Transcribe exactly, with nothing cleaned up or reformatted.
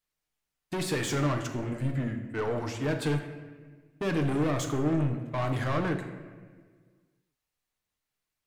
Det sagde Søndermarkskolen Viby ved Aarhus ja til. Her er det leder af skolen, Arne Hørløk.